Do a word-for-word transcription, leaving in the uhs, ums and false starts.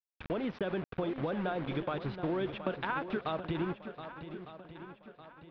twenty-seven point one nine gigabytes of storage, but after updating